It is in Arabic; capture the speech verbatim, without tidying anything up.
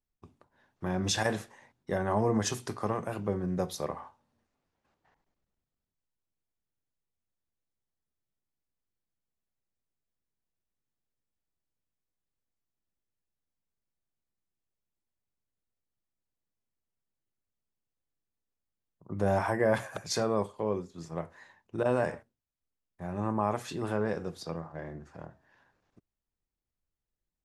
ما مش عارف، يعني عمري ما شفت قرار اغبى من ده بصراحة. ده حاجة شلل خالص بصراحة. لا لا، يعني انا ما اعرفش ايه الغباء ده بصراحة يعني ف